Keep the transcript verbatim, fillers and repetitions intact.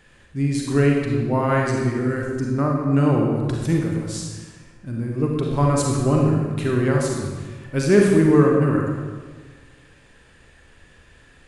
These great and wise of the earth did not know what to think of us, and they looked upon us with wonder and curiosity, as if we were a miracle.